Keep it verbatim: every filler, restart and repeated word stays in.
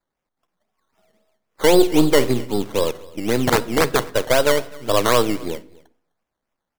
Fou un dels impulsors i membres més destacades de la Nova Visió.